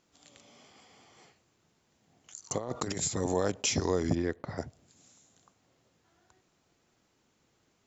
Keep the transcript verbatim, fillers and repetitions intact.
как рисовать человека